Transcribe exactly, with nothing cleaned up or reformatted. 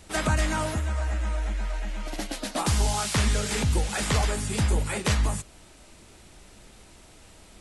Vamos a hacerlo rico, ay suavecito, ay despacito.